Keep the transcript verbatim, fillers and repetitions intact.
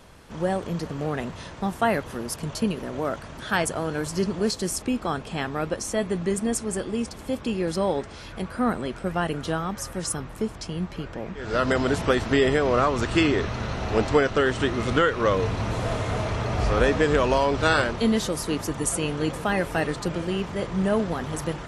well into the morning while fire crews continue their work. High's owners didn't wish to speak on camera, but said the business was at least fifty years old and currently providing jobs for some fifteen people. I remember this place being here when I was a kid, when twenty-third street was a dirt road. So they've been here a long time. Initial sweeps of the scene lead firefighters to believe that no one has been